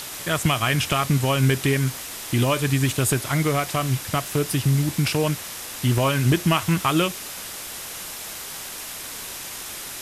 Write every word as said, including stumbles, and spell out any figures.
erstmal reinstarten wollen mit dem. Die Leute, die sich das jetzt angehört haben, knapp vierzig Minuten schon, die wollen mitmachen, alle.